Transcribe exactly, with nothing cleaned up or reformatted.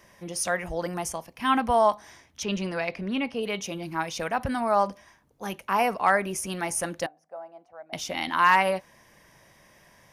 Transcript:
and just started holding myself accountable, changing the way I communicated, changing how I showed up in the world, like I have already seen my symptoms going into remission. I